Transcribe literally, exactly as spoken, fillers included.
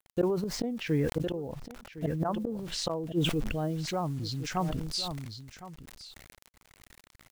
There was a sentry at the door, and numbers of soldiers were playing drums and trumpets.